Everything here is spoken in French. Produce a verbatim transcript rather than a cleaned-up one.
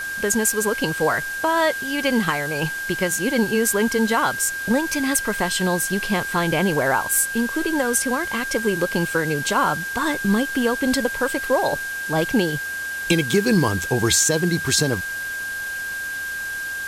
business was looking for. But you didn't hire me because you didn't use LinkedIn Jobs. LinkedIn has professionals you can't find anywhere else, including those who aren't actively looking for a new job, but might be open to the perfect role, like me. In a given month, over seventy percent of